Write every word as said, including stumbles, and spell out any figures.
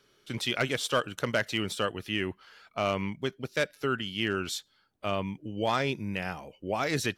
To, I guess start come back to you and start with you. Um, with with that thirty years, um, why now? Why is it